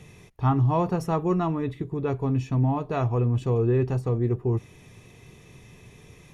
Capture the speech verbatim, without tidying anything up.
تنها تصور نمایید که کودکان شما در حال مشاهده تصاویر پر